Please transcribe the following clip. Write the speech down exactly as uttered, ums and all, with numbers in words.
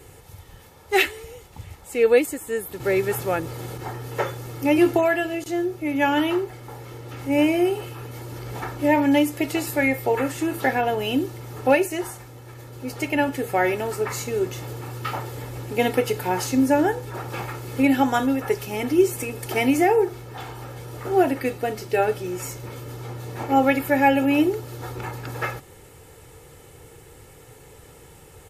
See, Oasis is the bravest one. Are you bored, Illusion? You're yawning? Hey? You're having nice pictures for your photo shoot for Halloween? Oasis? You're sticking out too far. Your nose looks huge. You're going to put your costumes on? You're going to help Mommy with the candies? See if the candy's out? Oh, what a good bunch of doggies. All ready for Halloween?